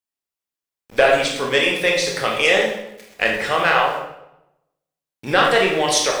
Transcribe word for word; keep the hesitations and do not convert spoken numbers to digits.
That he's permitting things to come in and come out. Not that he wants to